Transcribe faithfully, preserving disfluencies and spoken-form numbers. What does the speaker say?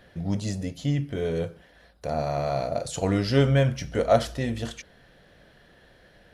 goodies d'équipe. euh, t'as- Sur le jeu même, tu peux acheter virtuellement